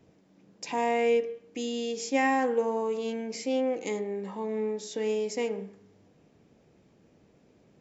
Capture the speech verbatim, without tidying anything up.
Cai Bixia Low Ing Sing and Hon Sui Sen